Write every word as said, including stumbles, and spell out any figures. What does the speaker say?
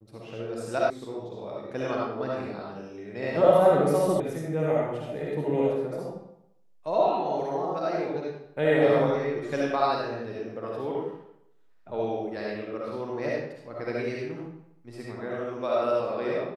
ما اتفرجتش عليه، بس لا ثرونز هو بيتكلم عن رومانيا، عن اليونان. اه فاهم، بس اقصد السين بيدافع عن مش عارف ايه طول الوقت كده، صح؟ اه ما هو الرومان بقى ايوه كده. ايوه يعني هو ايوه. جاي بيتكلم بقى عن ان الامبراطور، او يعني الامبراطور مات وبعد كده جه ابنه مسك مكانه، ابنه بقى ده طاغية.